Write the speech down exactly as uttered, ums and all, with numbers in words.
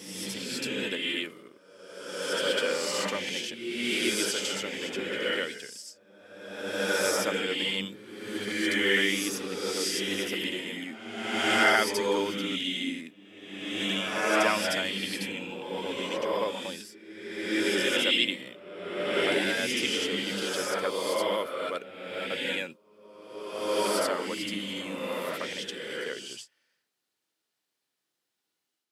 Steve. Such a strong connection. With such a strong connection with the characters. Some of the game could very easily because it is a video game. You have to go through the downtime in between all the individual points. It is a video game. But in a T V show, you can just cut those off, but at the end, those are what you